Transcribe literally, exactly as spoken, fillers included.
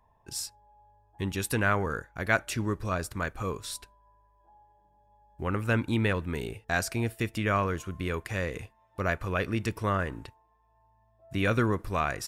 In just an hour, I got two replies to my post. One of them emailed me asking if fifty dollars would be okay, but I politely declined. The other reply